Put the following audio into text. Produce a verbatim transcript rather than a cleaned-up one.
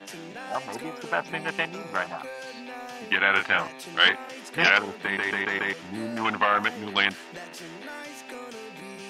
Well, maybe it's the best thing that they need right now. Get out of town, right? Get out of the state, new, new environment, new land.